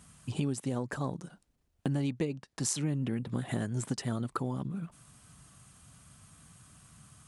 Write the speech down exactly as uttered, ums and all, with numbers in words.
He was the alcalde, and then he begged to surrender into my hands the town of Coamo.